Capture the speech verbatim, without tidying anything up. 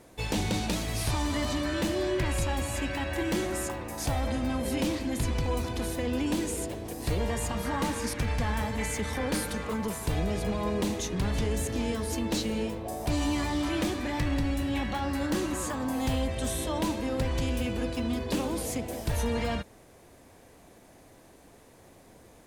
Sonda de mim essa cicatriz, só do me ouvir nesse porto feliz, ver essa voz, escutar esse rosto, quando foi mesmo a última vez que eu senti. Minha libra, minha balança, nem tu soube o equilíbrio que me trouxe. Fúria